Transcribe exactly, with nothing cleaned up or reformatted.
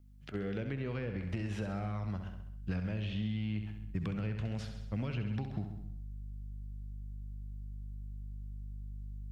Tu peux l'améliorer avec des armes, de la magie, des bonnes réponses. Enfin, moi, j'aime beaucoup.